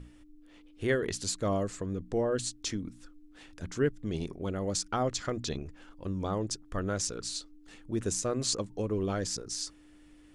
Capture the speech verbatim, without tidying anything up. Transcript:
Here is the scar from the boar's tooth that ripped me when I was out hunting on Mount Parnassus with the sons of Autolycus.